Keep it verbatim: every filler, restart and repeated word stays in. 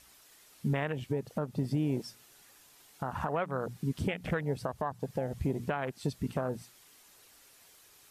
management of disease. Uh, however, you can't turn yourself off to therapeutic diets just because